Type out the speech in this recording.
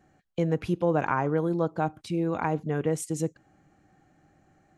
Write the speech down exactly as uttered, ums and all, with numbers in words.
in the people that I really look up to, I've noticed is a